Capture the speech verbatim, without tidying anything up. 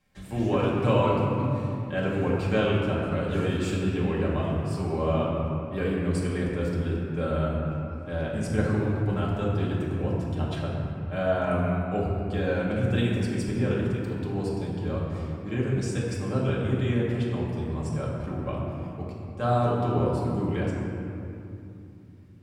Vår dag, eller vår kväll kanske, jag är tjugonio år gammal, så jag är inne och ska leta efter lite eh, inspiration på nätet, det är lite kåt kanske. Eh, och, eh, men hittar ingenting som inspirerar riktigt, och då så tänker jag, hur är det med sexnoveller? Är det kanske någonting man ska prova? Och där och då så googlade jag